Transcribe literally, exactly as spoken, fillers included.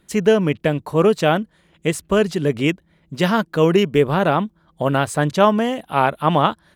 ᱥᱟᱫᱟᱥᱤᱫᱟᱹ ᱢᱤᱫᱴᱟᱝ ᱠᱷᱚᱨᱚᱪ ᱟᱱ ᱥᱯᱟᱨᱡ ᱞᱟᱹᱜᱤᱫ ᱡᱟᱦᱟᱸ ᱠᱟᱹᱣᱰᱤ ᱵᱮᱵᱷᱟᱨᱟᱢ ᱚᱱᱟ ᱥᱟᱧᱪᱟᱣ ᱢᱮ ᱟᱨ ᱟᱢᱟᱜ